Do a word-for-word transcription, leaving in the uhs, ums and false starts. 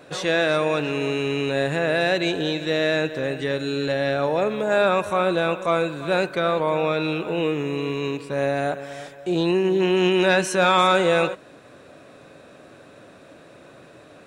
والنهار إذا تجلى وما خلق الذكر والأنثى إن سعيكم